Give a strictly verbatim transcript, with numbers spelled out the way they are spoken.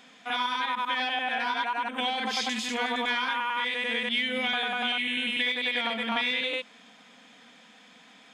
I felt that she was not fit with you as you think of me.